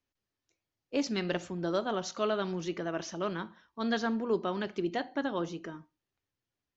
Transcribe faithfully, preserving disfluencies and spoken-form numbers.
És membre fundador de l'Escola de Música de Barcelona, on desenvolupa una activitat pedagògica.